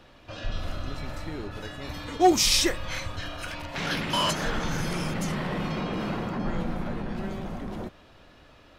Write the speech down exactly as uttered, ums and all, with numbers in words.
I'm missing two, but I can't. Oh shit!